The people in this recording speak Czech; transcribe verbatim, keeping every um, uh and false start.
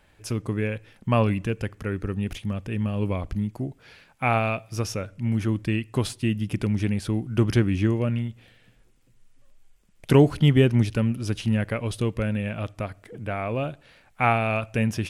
celkově málo jíte, tak pravděpodobně přijímáte i málo vápníku. A zase můžou ty kosti díky tomu, že nejsou dobře vyživovaný, trouchnivět, může tam začít nějaká osteopénie a tak dále. A ten se